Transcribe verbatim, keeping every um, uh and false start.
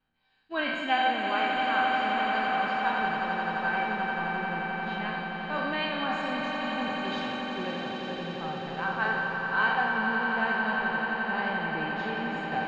Ngunit sinabi ng White House na hanggang August pa hinintay ng Biden ang pangunguna ng China kaugnay ng mga sensitibong issue tulad ng usaping pangkalakal at ang hinihinlag na pagkakaya ng Beijing sa